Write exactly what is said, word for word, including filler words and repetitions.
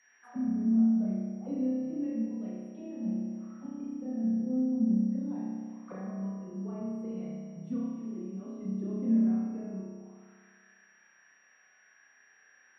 And then, uh, like, in this ten minute mo like, scan, I'm like, "What is that that's falling from the sky?" Grandma goes, "It's white sand," jokingly, you know, she's joking around because it was